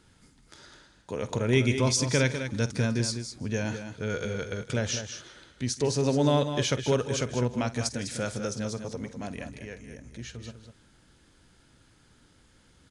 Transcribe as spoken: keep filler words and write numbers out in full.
Akkor, akkor a régi klasszikerek, Dead Kennedys, ugye ö, ö, Clash, Pistols ez a vonal, és akkor, és akkor ott már kezdtem így felfedezni azokat, amik már ilyen, ilyen, ilyen kis.